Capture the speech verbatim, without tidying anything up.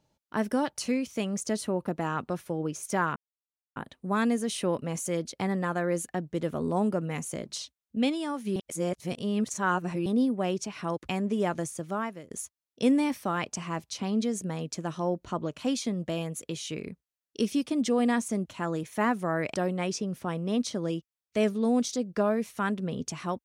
I've got two things to talk about before we start. One is a short message and another is a bit of a longer message. Many of you use for any way to help and the other survivors in their fight to have changes made to the whole publication bans issue. If you can join us in Kelly Favreau donating financially, they've launched a GoFundMe to help